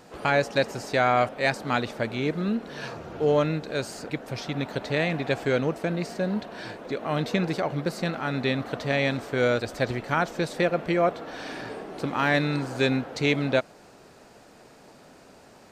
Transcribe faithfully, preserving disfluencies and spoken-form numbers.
Preis letztes Jahr erstmalig vergeben und es gibt verschiedene Kriterien, die dafür notwendig sind. Die orientieren sich auch ein bisschen an den Kriterien für das Zertifikat für Sphäre P J. Zum einen sind Themen der